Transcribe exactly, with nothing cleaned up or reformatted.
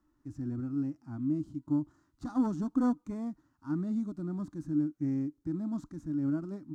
que celebrarle a México. Chavos, yo creo que a México tenemos que, cele- eh, tenemos que celebrarle